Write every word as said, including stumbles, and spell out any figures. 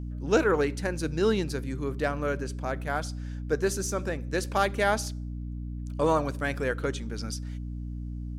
literally tens of millions of you who have downloaded this podcast. But this is something, this podcast, along with, frankly, our coaching business,